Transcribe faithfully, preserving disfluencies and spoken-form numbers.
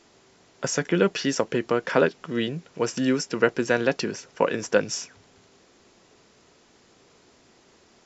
A circular piece of paper coloured green was used to represent lettuce for instance